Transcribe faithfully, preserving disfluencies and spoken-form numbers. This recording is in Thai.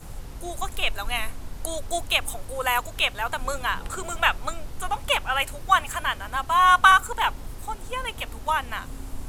กูก็เก็บแล้วไงกูกูเก็บของกูแล้วกูเก็บแล้วแต่มึงอ่ะคือมึงแบบมึงจะต้องเก็บอะไรทุกวันขนาดนั้นนะบ้าป้าคือแบบคนเหี้ยอะไรเก็บทุกวันน่ะ